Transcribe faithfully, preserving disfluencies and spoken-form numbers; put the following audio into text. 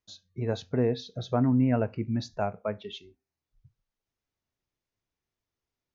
i després es van unir a l'equip més tard, vaig llegir.